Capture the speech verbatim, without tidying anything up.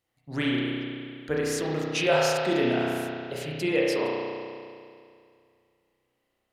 really, but it's sort of just good enough. If you do it sort of